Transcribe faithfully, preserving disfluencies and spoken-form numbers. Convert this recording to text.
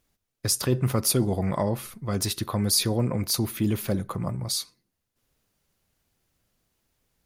Es treten Verzögerungen auf, weil sich die Kommission um zu viele Fälle kümmern muss.